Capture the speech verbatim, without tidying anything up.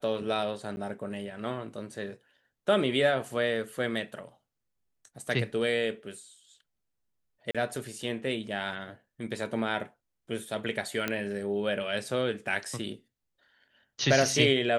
todos lados a andar con ella, ¿no? Entonces, toda mi vida fue, fue metro. Hasta que Sí. tuve, pues, edad suficiente y ya empecé a tomar, pues, aplicaciones de Uber o eso, el taxi. Sí, Pero sí, sí. sí, la,